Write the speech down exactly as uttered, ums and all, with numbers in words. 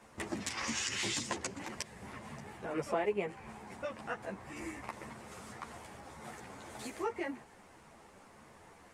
Down the slide again. Come on. Keep looking.